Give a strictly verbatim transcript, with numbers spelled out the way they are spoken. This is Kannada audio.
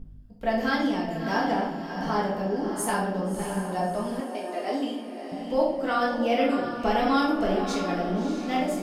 ಪ್ರಧಾನಿಯಾಗಿದ್ದಾಗ ಭಾರತವು ಸಾವಿರದ ಒಂಬೈನೂರ ತೊಂಬತ್ತೆಂಟರಲ್ಲಿ ಪೋಖ್ರಾನ್ ಎರಡು ಪರಮಾಣು ಪರೀಕ್ಷೆಗಳನ್ನು ನಡೆಸಿತು.